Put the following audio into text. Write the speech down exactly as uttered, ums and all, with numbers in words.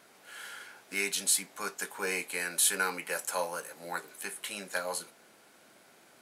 The agency put the quake and tsunami death toll at more than fifteen thousand